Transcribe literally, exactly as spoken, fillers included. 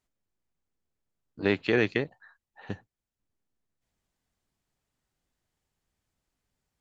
¿De qué? ¿De qué?